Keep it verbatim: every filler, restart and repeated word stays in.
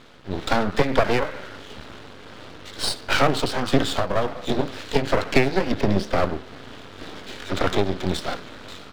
Então, tem que haver Ramos San Francisco Sobral, tem fraqueza e tem Estado. Tem fraqueza e tem Estado.